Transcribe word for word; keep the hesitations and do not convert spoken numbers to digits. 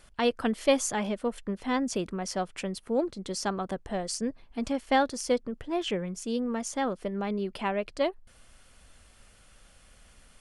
I confess I have often fancied myself transformed into some other person, and have felt a certain pleasure in seeing myself in my new character.